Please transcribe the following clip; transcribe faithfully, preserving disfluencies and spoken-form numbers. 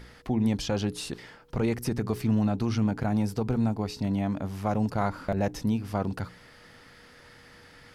wspólnie przeżyć projekcję tego filmu na dużym ekranie z dobrym nagłośnieniem w warunkach letnich, w warunkach